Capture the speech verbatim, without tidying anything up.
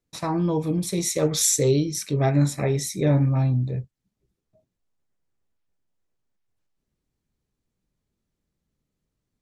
lançar um novo, eu não sei se é o seis que vai lançar esse ano ainda.